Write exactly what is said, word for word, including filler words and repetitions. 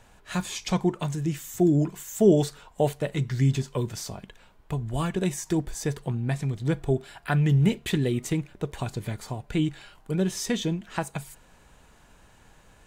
have struggled under the full force of their egregious oversight. But why do they still persist on messing with Ripple and manipulating the price of X R P when the decision has a